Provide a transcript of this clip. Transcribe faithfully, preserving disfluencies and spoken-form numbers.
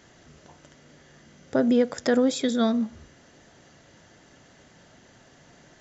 побег второй сезон